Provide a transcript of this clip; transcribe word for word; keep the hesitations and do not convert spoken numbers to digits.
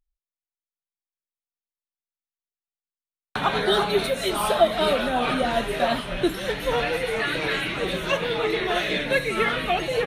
Well, it's just, it's so, oh no, yeah, it's bad. Look at your phone.